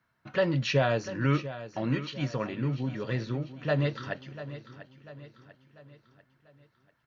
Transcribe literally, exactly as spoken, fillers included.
Planète Jazz le en utilisant les logos du réseau Planète Radio.